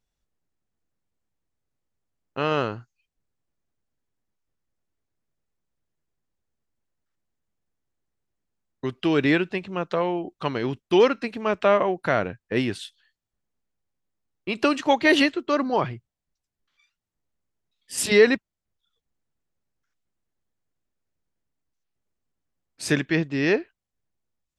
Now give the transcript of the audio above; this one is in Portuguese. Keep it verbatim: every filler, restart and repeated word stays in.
Ah, o toureiro tem que matar o. Calma aí, o touro tem que matar o cara. É isso. Então, de qualquer jeito, o touro morre. Se ele, se ele perder.